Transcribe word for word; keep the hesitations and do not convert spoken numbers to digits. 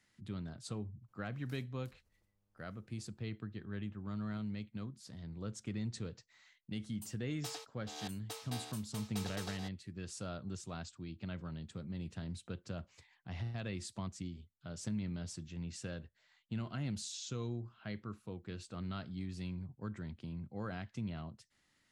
doing that. So grab your big book, grab a piece of paper, get ready to run around, make notes, and let's get into it. Nikki, today's question comes from something that I ran into this uh, this last week, and I've run into it many times, but uh, I had a sponsee uh, send me a message, and he said, you know, I am so hyper-focused on not using or drinking or acting out